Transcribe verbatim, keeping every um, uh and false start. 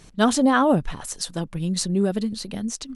Not an hour passes without bringing some new evidence against him.